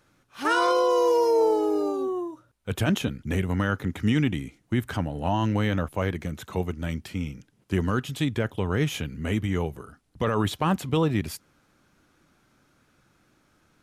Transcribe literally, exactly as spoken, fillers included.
How? Attention, Native American community. We've come a long way in our fight against COVID nineteen. The emergency declaration may be over, but our responsibility to